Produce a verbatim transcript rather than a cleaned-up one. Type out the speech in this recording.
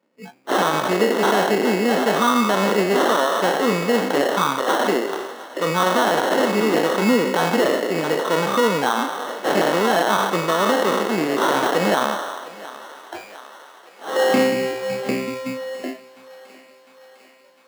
Samtidigt vill jag att U S förhandlar med U S A för att undvika ett handelsförbud. De har därför drivit motangrepp enligt kommissionen. Skriver Aftonbladet och U S-tjänsteman.